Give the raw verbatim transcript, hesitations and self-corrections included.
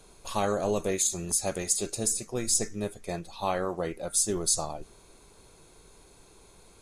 Higher elevations have a statistically significant higher rate of suicide.